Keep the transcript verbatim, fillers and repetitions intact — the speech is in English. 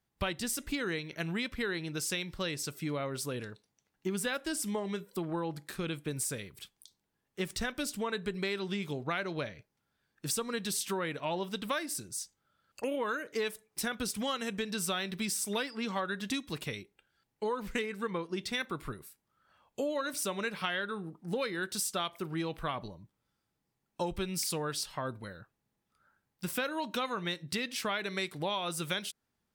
by disappearing and reappearing in the same place a few hours later. It was at this moment the world could have been saved. If Tempest one had been made illegal right away, if someone had destroyed all of the devices, or if Tempest one had been designed to be slightly harder to duplicate, or made remotely tamper-proof, or if someone had hired a lawyer to stop the real problem. Open source hardware. The federal government did try to make laws eventually.